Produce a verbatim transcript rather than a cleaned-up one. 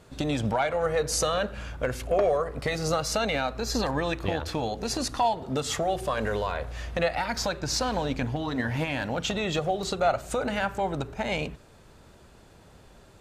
You can use bright overhead sun, or in case it's not sunny out, this is a really cool yeah. tool. This is called the Swirl Finder light, and it acts like the sun, only you can hold in your hand. What you do is you hold this about a foot and a half over the paint.